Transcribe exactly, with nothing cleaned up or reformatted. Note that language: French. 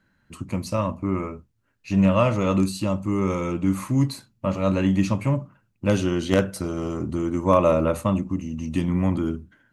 trucs comme ça, un peu euh, général. Je regarde aussi un peu euh, de foot. Enfin, je regarde la Ligue des Champions. Là, je- j'ai hâte euh, de, de voir la, la fin du coup du, du dénouement de